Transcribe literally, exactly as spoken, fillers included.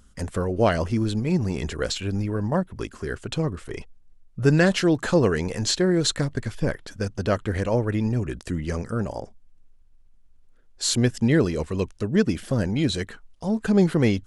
and for a while he was mainly interested in the remarkably clear photography, the natural coloring and stereoscopic effect that the doctor had already noted through young Ernol. Smith nearly overlooked the really fine music, all coming from a